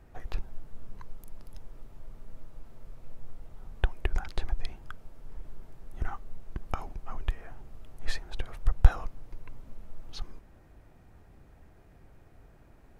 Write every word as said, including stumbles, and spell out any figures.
Wait. Don't do that, Timothy. You know, oh, oh dear. He seems to have propelled some